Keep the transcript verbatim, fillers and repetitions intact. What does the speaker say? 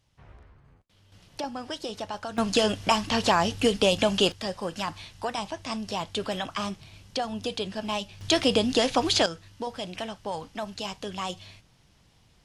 Chào mừng quý vị và bà con nông dân đang theo dõi chuyên đề nông nghiệp thời hội nhập của Đài Phát thanh và Truyền hình Long An. Trong chương trình hôm nay, trước khi đến với phóng sự mô hình câu lạc bộ nông gia tương lai,